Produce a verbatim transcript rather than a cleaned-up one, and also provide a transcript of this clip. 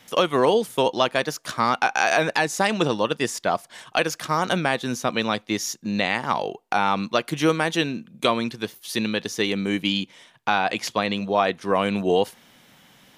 overall thought, like, I just can't, and, and same with a lot of this stuff, I just can't imagine something like this now. Um, like, could you imagine going to the cinema to see a movie uh, explaining why drone warfare